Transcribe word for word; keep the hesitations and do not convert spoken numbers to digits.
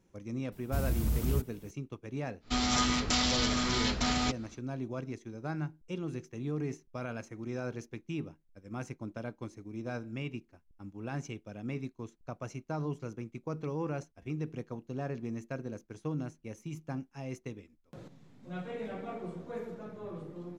Guardianía Privada al interior del recinto ferial, Policía Nacional y Guardia Ciudadana en los exteriores para la seguridad respectiva. Además, se contará con seguridad médica, ambulancia y paramédicos capacitados las veinticuatro horas a fin de precautelar el bienestar de las personas que asistan a este evento. Una feria en la cual, por supuesto, están todos los productos.